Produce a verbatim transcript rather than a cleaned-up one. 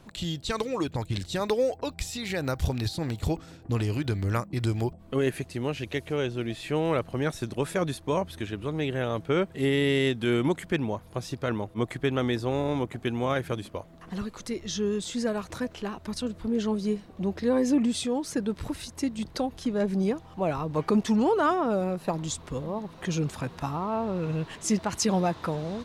qui tiendront le temps qu'ils tiendront. Oxygène a promené son micro dans les rues de Melun et de Meaux. Oui, effectivement, j'ai quelques résolutions. La première, c'est de refaire du sport parce que j'ai besoin de maigrir un peu et de m'occuper de moi, principalement. M'occuper de ma maison, m'occuper de moi et faire du sport. Alors écoutez, je suis à la retraite là, à partir du premier janvier. Donc les résolutions, c'est de profiter du temps qui va venir. Voilà, bah, comme tout le monde, hein, euh, faire du sport, que je ne ferai pas, euh, c'est de partir en vacances.